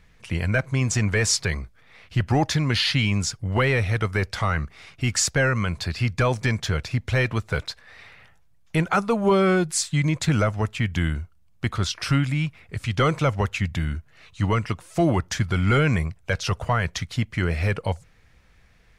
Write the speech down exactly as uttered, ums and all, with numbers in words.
And that means investing. He brought in machines way ahead of their time. He experimented. He delved into it. He played with it. In other words, you need to love what you do, because truly, if you don't love what you do, you won't look forward to the learning that's required to keep you ahead of